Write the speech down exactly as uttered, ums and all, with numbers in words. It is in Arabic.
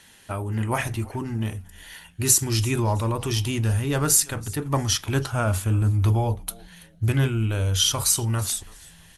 او ان الواحد يكون جسمه جديد وعضلاته جديدة. هي بس كانت بتبقى مشكلتها في الانضباط بين ال- الشخص ونفسه.